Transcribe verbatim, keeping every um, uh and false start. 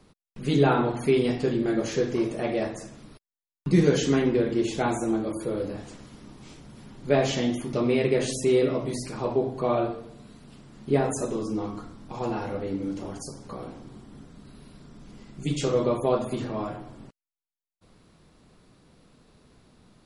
Villámok fénye töri meg a sötét eget, dühös mennydörgés rázza meg a földet. Versenyt fut a mérges szél a büszke habokkal, játszadoznak a halálra rémült arcokkal. Vicsorog a vad vihar,